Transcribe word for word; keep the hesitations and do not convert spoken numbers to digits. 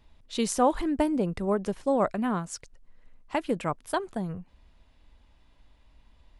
She saw him bending toward the floor and asked, "Have you dropped something?"